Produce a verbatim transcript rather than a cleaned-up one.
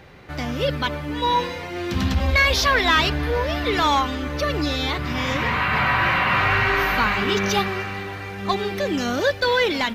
Tể Bạch Môn, nay sao lại cúi lòn cho nhẹ thế? Phải chăng ông cứ ngỡ tôi là